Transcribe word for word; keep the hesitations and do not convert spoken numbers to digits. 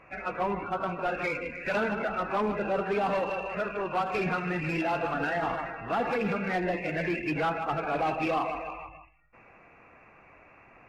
Account खत्म करके current account कर दिया हो, फिर तो वाकई हमने मीलाद मनाया, वाकई हमने अल्लाह के नबी की जात का हक अदा किया।